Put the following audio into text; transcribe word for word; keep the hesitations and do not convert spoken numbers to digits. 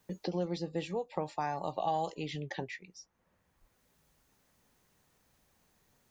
It delivers a visual profile of all Asian countries.